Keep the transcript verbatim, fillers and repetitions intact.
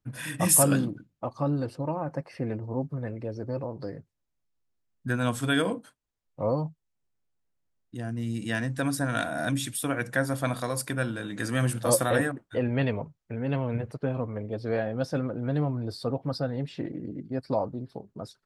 ايه السؤال؟ أقل أقل سرعة تكفي للهروب من الجاذبية الأرضية. ده انا المفروض اجاوب؟ أه. يعني يعني انت مثلا امشي بسرعة كذا فانا خلاص كده الجاذبية مش أه، بتأثر ال- عليا؟ المينيمم المينيمم إن أنت تهرب من الجاذبية، يعني مثلا المينيمم إن الصاروخ مثلا يمشي، يطلع بيه لفوق مثلا.